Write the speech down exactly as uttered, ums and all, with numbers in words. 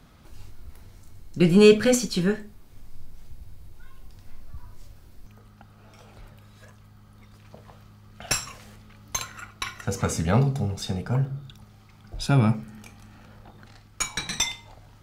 Le dîner est prêt si tu veux. Ça se passait bien dans ton ancienne école? Ça va.